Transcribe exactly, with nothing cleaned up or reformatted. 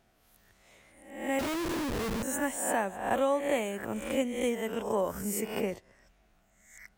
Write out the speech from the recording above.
Yr un nesaf ar ôl deg ond cyn deuddeg o'r gloch yn sicr.